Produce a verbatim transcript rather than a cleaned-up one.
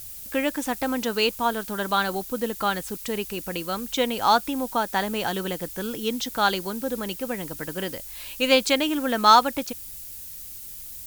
கிழக்கு சட்டமன்ற வேட்பாளர் தொடர்பான ஒப்புதலுக்கான சுற்றறிக்கை படிவம் சென்னை அதிமுக தலைமை அலுவலகத்தில் இன்று காலை ஒன்பது மணிக்கு வழங்கப்படுகிறது. இதை சென்னையில் உள்ள மாவட்ட